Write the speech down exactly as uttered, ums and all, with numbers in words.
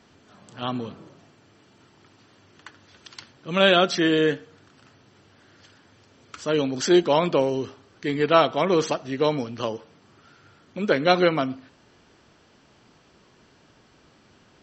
阿門。咁咧有一次，世榮牧師講到，記唔記得啊？講到十二個門徒，咁突然間佢問